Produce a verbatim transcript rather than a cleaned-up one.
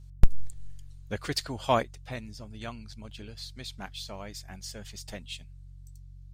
The critical height depends on the Young's modulus, mismatch size, and surface tension.